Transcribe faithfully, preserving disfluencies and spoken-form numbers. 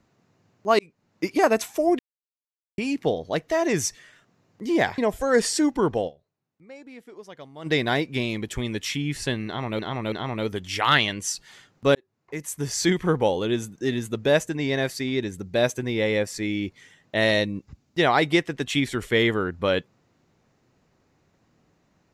Like, yeah, that's forty people. Like, that is, yeah, you know, for a Super Bowl. Maybe if it was like a Monday night game between the Chiefs and, I don't know, I don't know, I don't know, the Giants, but it's the Super Bowl. It is, it is the best in the N F C. It is the best in the A F C. And, you know, I get that the Chiefs are favored, but